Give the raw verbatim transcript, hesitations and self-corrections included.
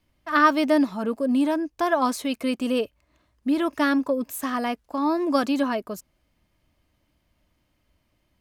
आवेदनहरूको निरन्तर अस्वीकृतिले मेरो कामको उत्साहलाई कम गरिरहेको छ।